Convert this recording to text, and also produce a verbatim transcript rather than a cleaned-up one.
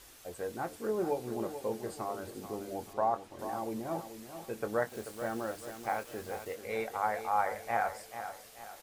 I said, and that's really what we want to focus on as we go more proximally. Now we know that the rectus femoris attaches at the A I I S